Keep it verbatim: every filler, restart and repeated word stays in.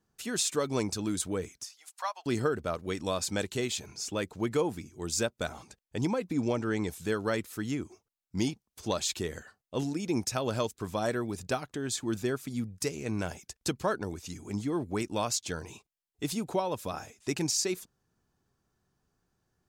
If you're struggling to lose weight, you've probably heard about weight loss medications like Wegovy or Zepbound, and you might be wondering if they're right for you. Meet PlushCare, a leading telehealth provider with doctors who are there for you day and night to partner with you in your weight loss journey. If you qualify, they can safely...